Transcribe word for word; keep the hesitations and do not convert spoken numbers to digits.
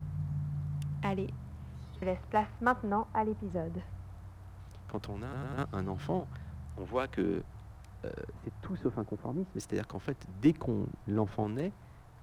Allez, je laisse place maintenant à l'épisode. Quand on a un enfant, on voit que euh, c'est tout sauf un conformisme. C'est-à-dire qu'en fait, dès que l'enfant naît,